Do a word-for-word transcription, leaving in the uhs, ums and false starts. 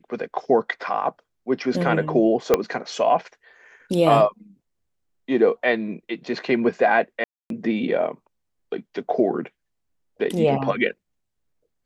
with a cork top, which was mm. kind of cool. So it was kind of soft. Yeah. Um, you know, and it just came with that and the uh, like the cord that you yeah. can plug in.